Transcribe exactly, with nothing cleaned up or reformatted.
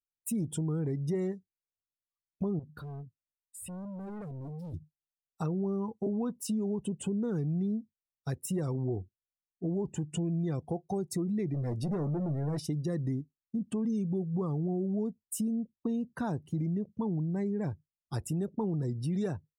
tí ìtumọ̀ rẹ̀ jẹ́ pọ́n kan sí náírà méjì. Àwọn owó tí owó tuntun náà ní àti àwọ̀ owó tuntun ni àkọ́kọ́ tí orílẹ̀-èdè Nàìjíríà olómìnira ṣe jáde nítorí gbogbo àwọn owó tí ń pín káàkiri ní pọ́ùn náírà àti ní pọ́ùn Nàìjíríà